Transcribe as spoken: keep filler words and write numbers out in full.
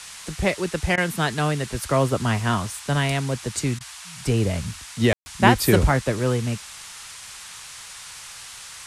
the pa- with the parents not knowing that this girl's at my house than I am with the two dating. Yeah, that's the part that really makes